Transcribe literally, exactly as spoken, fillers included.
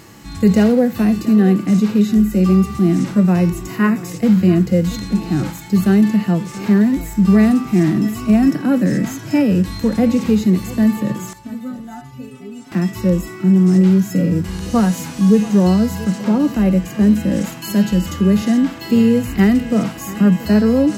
The Delaware five two nine Education Savings Plan provides tax-advantaged accounts designed to help parents, grandparents, and others pay for education expenses. You will not pay any taxes on the money you save, plus withdrawals for qualified expenses such as tuition, fees, and books are federal